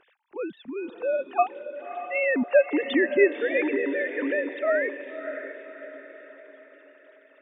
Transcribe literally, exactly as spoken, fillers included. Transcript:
Your kid's dragging in there. Come in, sorry.